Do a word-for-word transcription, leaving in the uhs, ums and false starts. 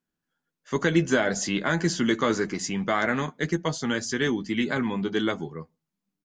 Focalizzarsi anche sulle cose che si imparano e che possono essere utili al mondo del lavoro.